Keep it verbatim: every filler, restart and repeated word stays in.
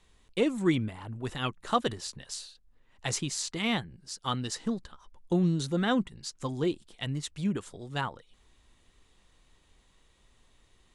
Every man without covetousness, as he stands on this hilltop, owns the mountains, the lake, and this beautiful valley.